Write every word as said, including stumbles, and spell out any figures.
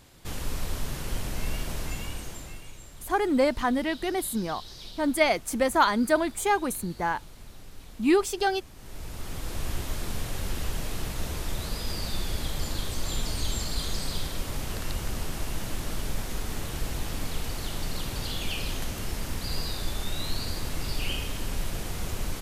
서른네 바늘을 꿰맸으며 현재 집에서 안정을 취하고 있습니다. 뉴욕시경이